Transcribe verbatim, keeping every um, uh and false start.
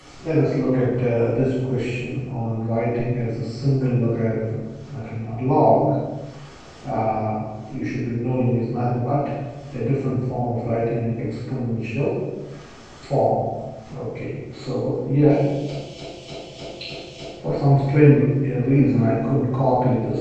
Let us look at uh, this question on writing as a single logarithm. Nothing log, uh, you should be knowing, is nothing but a different form of writing in exponential form. Okay, so here for some strange reason I couldn't copy this